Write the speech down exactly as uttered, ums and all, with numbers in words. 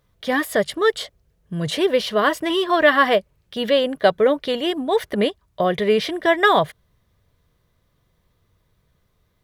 क्या सचमुच? मुझे विश्वास नहीं हो रहा है कि वे इन कपड़ों के लिए मुफ्त में ऑल्टरेशन करना ऑफ